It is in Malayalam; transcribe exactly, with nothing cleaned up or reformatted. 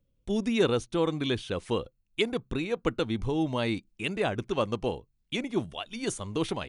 പുതിയ റെസ്റ്റോറന്റിലെ ഷെഫ് എന്റെ പ്രിയപ്പെട്ട വിഭവവുമായി എന്റെ അടുത്ത് വന്നപ്പോ എനിക്ക് വലിയ സന്തോഷമായി.